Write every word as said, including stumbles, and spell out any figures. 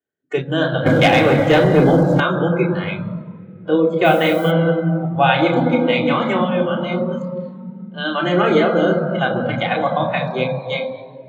Kinh á, là trải qua chấn mười bốn tám mươi bốn kiếp nạn. Tôi chỉ cho anh em vài giây phút kiếp nạn nhỏ nhoi mà anh em mà anh em nói gì đó nữa, là mình phải trải qua khó khăn gian gian